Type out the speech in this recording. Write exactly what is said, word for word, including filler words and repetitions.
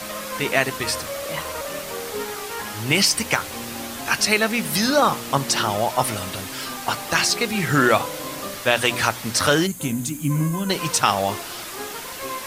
Det er det bedste. Ja. Næste gang, der taler vi videre om Tower of London. Og der skal vi høre, hvad Richard den tredje gemte i murene i Tower.